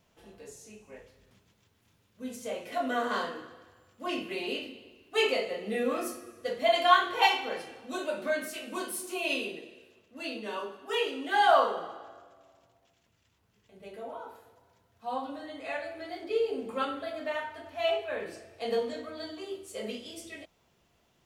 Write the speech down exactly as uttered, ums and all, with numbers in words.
keep a secret. We say, come on. We read. We get the news. The Pentagon Papers. Woodward Bernstein. Woodstein. We know. We know. And they go off. Haldeman and Ehrlichman and Dean grumbling about the papers and the liberal elites and the Eastern